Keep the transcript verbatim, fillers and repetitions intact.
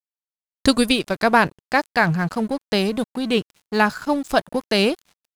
Thưa quý vị và các bạn, các cảng hàng không quốc tế được quy định là không phận quốc tế.